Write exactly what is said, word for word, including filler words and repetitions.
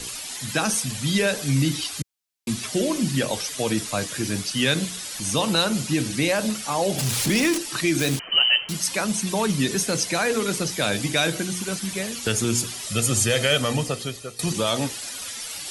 dass wir nicht den Ton hier auf Spotify präsentieren, sondern wir werden auch Bild präsentieren. Gibt's ganz neu hier. Ist das geil oder ist das geil? Wie geil findest du das, Miguel? Das ist, das ist sehr geil. Man muss natürlich dazu sagen,